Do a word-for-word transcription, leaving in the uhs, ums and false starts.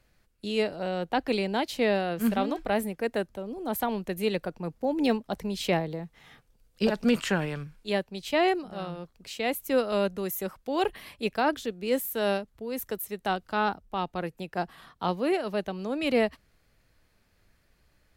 И э, так или иначе, uh-huh. все равно праздник этот, ну, на самом-то деле, как мы помним, отмечали. И От... отмечаем. И отмечаем, да. э, к счастью, э, до сих пор. И как же без э, поиска цветка папоротника? А вы в этом номере